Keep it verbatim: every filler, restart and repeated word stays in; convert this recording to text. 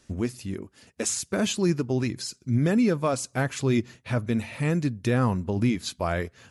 with you, especially the beliefs. Many of us actually have been handed down beliefs by